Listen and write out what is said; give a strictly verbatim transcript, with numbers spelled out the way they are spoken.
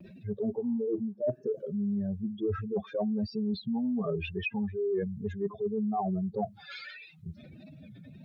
Donc comme une date, mais vu que je dois refaire mon assainissement, je vais changer, je vais creuser le mât en même temps.